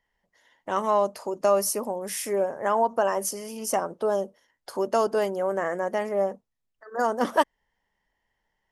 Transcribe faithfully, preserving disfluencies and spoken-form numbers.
然后土豆、西红柿，然后我本来其实是想炖土豆炖牛腩的，但是没有那么